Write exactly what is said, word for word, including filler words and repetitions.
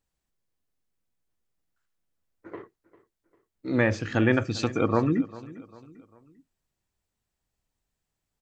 ماشي، خلينا في الشاطئ الرملي.